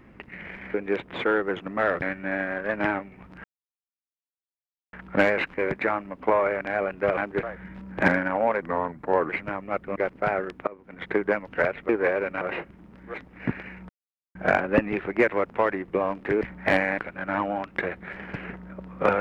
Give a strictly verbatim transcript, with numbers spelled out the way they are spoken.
and just serve as an American. And uh, then I'm going to ask uh, John McCloy and Alan Dulles. I'm just, right. And I wanted non-partisan. I'm not going to got five Republicans, two Democrats. Do that, and I was. Uh, then you forget what party you belong to, and and I want to.